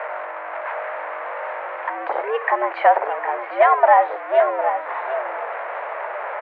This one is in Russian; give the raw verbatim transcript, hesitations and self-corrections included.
Анжелика начесана, с днем рождения!